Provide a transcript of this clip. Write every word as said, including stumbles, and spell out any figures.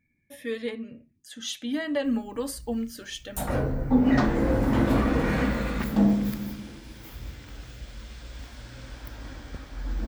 für den zu spielenden Modus umzustimmen.